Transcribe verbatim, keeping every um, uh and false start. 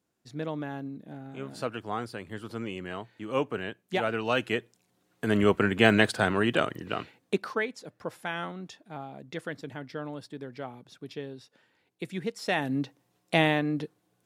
these middlemen. Uh, you have a subject line saying, here's what's in the email. You open it. Yep. You either like it, and then you open it again next time, or you don't. You're done. It creates a profound uh, difference in how journalists do their jobs, which is if you hit send and